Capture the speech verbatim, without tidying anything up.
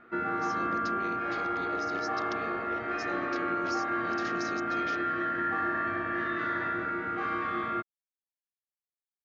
Salvatore can be accessed via Salvatore's metro station.